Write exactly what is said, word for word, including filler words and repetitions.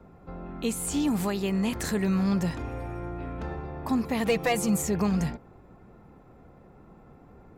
Et si on voyait naître le monde, qu'on ne perdait pas une seconde?